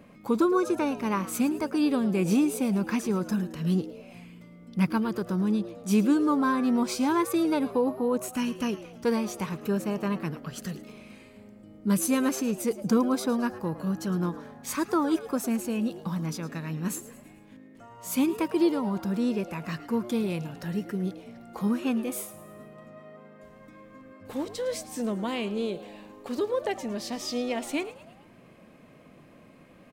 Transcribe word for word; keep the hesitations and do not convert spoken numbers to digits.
子供時代から選択理論で人生の舵を取るために、仲間と共に自分も周りも幸せになる方法を伝えたいと題して発表された中のお一人、松山市立道後小学校校長の佐藤育子先生にお話を伺います。選択理論を取り入れた学校経営の取り組み後編です。校長室の前に子どもたちの写真や選